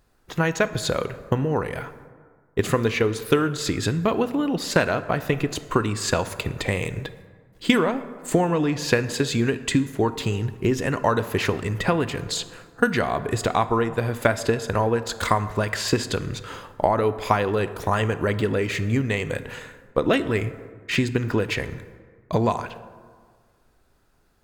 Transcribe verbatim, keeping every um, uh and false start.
Tonight's episode, Memoria. It's from the show's third season, but with a little setup, I think it's pretty self-contained. Hera, formerly Census Unit two fourteen, is an artificial intelligence. Her job is to operate the Hephaestus and all its complex systems, autopilot, climate regulation, you name it. But lately, she's been glitching. A lot.